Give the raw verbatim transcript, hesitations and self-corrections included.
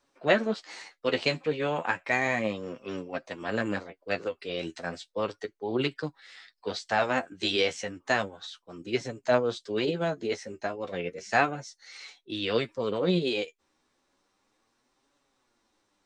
Recuerdos, por ejemplo, yo acá en, en Guatemala me recuerdo que el transporte público costaba diez centavos. Con diez centavos tú ibas, diez centavos regresabas y hoy por hoy eh,